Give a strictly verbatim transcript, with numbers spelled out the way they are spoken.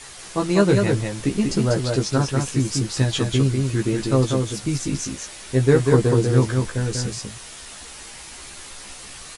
On the other hand, the intellect does not receive substantial gain through the intelligent species, and therefore there is no comparison.